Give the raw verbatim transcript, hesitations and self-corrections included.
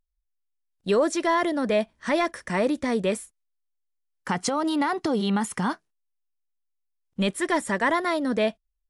用事があるので早く帰りたいです。課長に何と言いますか？熱が下がらないので